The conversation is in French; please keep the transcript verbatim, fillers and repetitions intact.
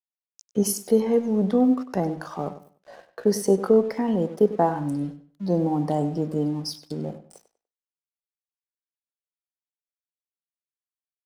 Espérez-vous donc, Pencroff, que ces coquins l'aient épargné demanda Gédéon Spilett.